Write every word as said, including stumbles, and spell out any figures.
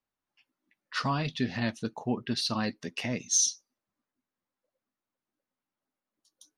Try to have the court decide the case.